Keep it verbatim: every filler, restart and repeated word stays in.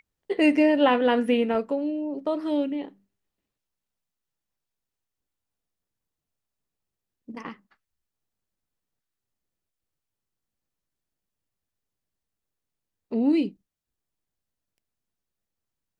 Ừ, cứ làm làm gì nó cũng tốt hơn ấy ạ. Dạ. Ui.